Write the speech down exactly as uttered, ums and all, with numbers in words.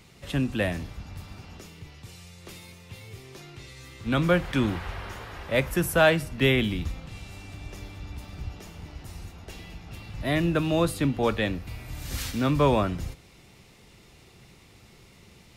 action plan. Number two. Exercise daily. And the most important, number one.